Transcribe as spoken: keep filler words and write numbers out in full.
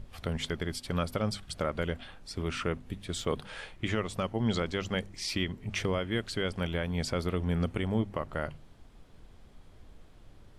в том числе тридцать иностранцев, пострадали свыше пятисот. Еще раз напомню, задержаны семь человек. Связаны ли они со взрывами напрямую, пока